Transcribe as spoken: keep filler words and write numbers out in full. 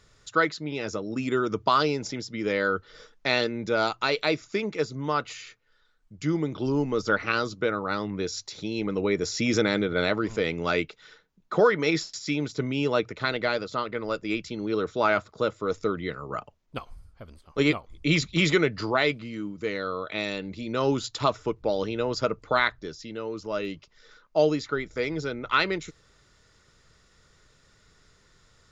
strikes me as a leader. The buy-in seems to be there. And uh, I, I think as much doom and gloom as there has been around this team and the way the season ended and everything, like Corey Mace seems to me like the kind of guy that's not going to let the eighteen-wheeler fly off the cliff for a third year in a row. No, heavens no. Like it, no. He's he's going to drag you there, and he knows tough football. He knows how to practice. He knows like all these great things, and I'm interested